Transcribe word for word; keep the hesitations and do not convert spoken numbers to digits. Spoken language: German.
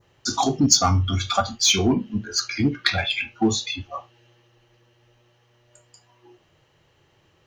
Gruppenzwang durch Tradition und es klingt gleich viel positiver.